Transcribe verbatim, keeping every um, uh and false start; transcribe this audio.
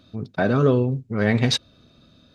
tại đó luôn rồi ăn hải sản.